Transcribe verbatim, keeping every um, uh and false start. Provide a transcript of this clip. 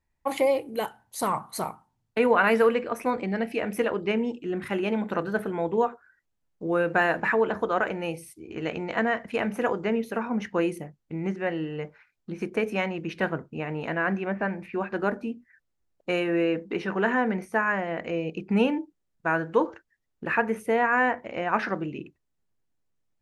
معرفش ايه، لا صعب صعب. ايوه، انا عايزه اقول لك اصلا ان انا في امثله قدامي اللي مخلياني متردده في الموضوع، وبحاول اخد اراء الناس، لان انا في امثله قدامي بصراحه مش كويسه بالنسبه ل- لستات يعني بيشتغلوا. يعني انا عندي مثلا في واحده جارتي، آه، شغلها من الساعه آه، اتنين بعد الظهر لحد الساعه آه، عشرة بالليل.